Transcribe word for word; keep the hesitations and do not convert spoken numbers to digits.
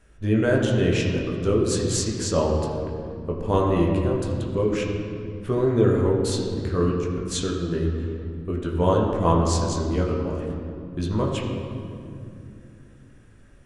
The imagination of those who seek solitude upon the account of devotion, filling their hopes and courage with certainty of divine promises in the other life, is much more